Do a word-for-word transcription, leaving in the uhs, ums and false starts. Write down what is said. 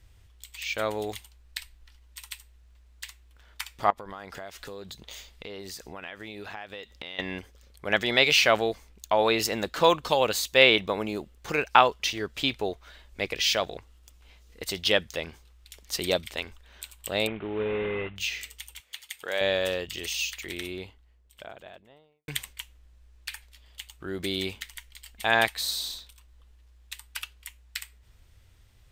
shovel. Proper Minecraft code is whenever you have it in, whenever you make a shovel, always in the code call it a spade, but when you put it out to your people, make it a shovel. It's a Jeb thing. It's a Yeb thing. Language registry dot add name Ruby axe